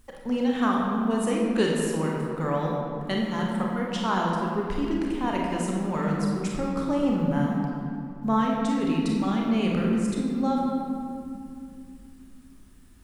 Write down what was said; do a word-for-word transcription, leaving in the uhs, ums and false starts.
Lena Houghton was a good sort of girl, and had from her childhood repeated the catechism words which proclaim that my duty to my neighbor is to love